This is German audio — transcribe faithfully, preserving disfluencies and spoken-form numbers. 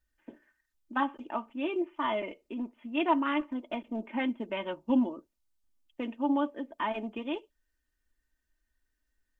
Was ich auf jeden Fall in, zu jeder Mahlzeit essen könnte, wäre Hummus. Ich finde, Hummus ist ein Gericht,